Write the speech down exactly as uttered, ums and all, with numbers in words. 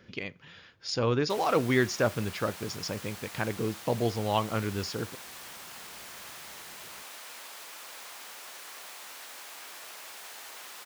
game. So there's a lot of weird stuff in the truck business, I think, that kind of goes bubbles along under the surface.